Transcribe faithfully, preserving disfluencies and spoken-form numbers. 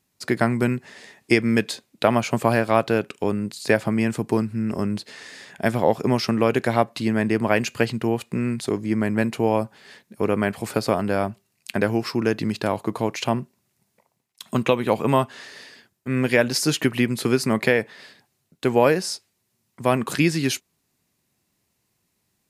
gegangen bin, eben mit damals schon verheiratet und sehr familienverbunden und einfach auch immer schon Leute gehabt, die in mein Leben reinsprechen durften, so wie mein Mentor oder mein Professor an der, an der Hochschule, die mich da auch gecoacht haben. Und glaube ich auch immer realistisch geblieben zu wissen, okay, The Voice war ein riesiges